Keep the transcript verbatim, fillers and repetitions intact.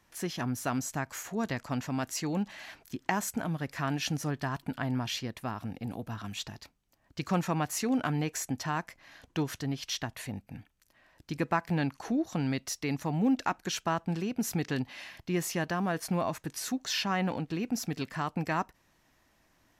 sich am Samstag vor der Konfirmation die ersten amerikanischen Soldaten einmarschiert waren in Oberramstadt. Die Konfirmation am nächsten Tag durfte nicht stattfinden. Die gebackenen Kuchen mit den vom Mund abgesparten Lebensmitteln, die es ja damals nur auf Bezugsscheine und Lebensmittelkarten gab,